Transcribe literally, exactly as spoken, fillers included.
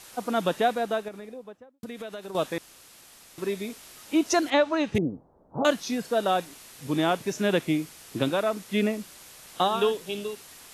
अपना बच्चा पैदा करने के लिए वो बच्चा भी फ्री पैदा करवाते हैं, भी ईच एंड एवरीथिंग, हर चीज का इलाज बुनियाद किसने रखी? गंगाराम जी ने। हिंदू